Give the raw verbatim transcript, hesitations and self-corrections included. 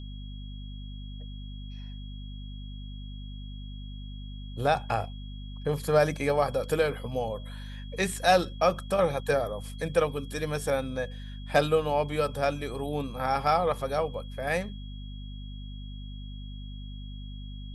لا. شفت بقى، ليك اجابه واحده، طلع الحمار. اسال اكتر هتعرف. انت لو قلت لي مثلا هل لونه ابيض، هل ليه قرون، ه- هعرف اجاوبك، فاهم؟